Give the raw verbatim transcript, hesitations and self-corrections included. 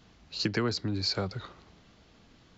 хиты восьмидесятых